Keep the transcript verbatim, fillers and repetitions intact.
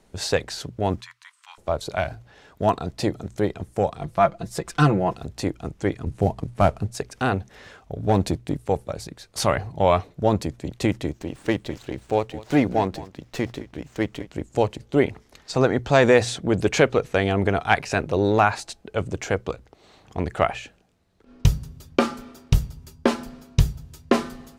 six. One, two, three, four, five, six. Uh, one and two and three and four and five and six and one and two and three and four and five and six and or one, two, three, four, five, six. Sorry, or one, two, three, two, two, three, three, two, three, four, two, three, one, two, three, two, two, three, three, two, three, four, two, three. So let me play this with the triplet thing, and I'm going to accent the last of the triplet on the crash.